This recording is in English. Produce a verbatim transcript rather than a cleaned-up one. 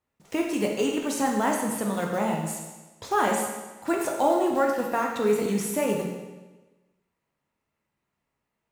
fifty to eighty percent less than similar brands. Plus, Quince only works with factories that use safe